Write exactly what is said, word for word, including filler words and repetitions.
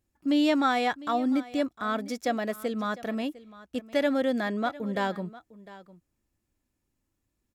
ആത്മീയമായ ഔന്നിത്യം ആർജിച്ച മനസ്സിൽ മാത്രമേ ഇത്തരമൊരു നന്മ ഉണ്ടാകും.